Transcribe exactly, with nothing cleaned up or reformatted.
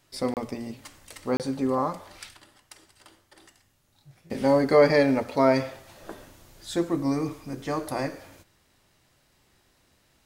some of the residue off. Okay, now we go ahead and apply super glue, the gel type.